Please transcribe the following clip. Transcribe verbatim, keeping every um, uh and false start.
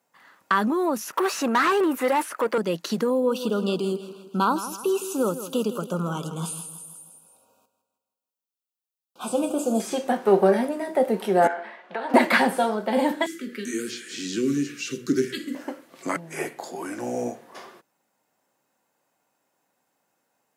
顎を少し前にずらすことで軌道を広げるマウスピースをつけることもあります。初めてその シーパップ をご覧になったときはどんな感想を持たれましたか？いや、非常にショックでえこういうのを